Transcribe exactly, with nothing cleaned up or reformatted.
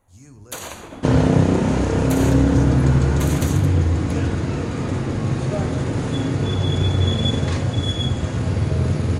You live.